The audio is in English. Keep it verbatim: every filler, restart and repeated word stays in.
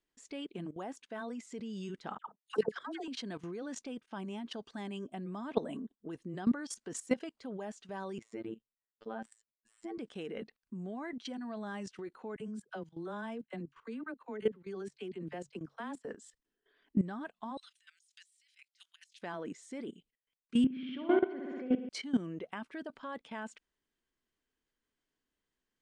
Estate in West Valley City, Utah. The combination of real estate financial planning and modeling with numbers specific to West Valley City, plus syndicated, more generalized recordings of live and pre-recorded real estate investing classes, not all of them specific to West Valley City. Be sure to stay tuned after the podcast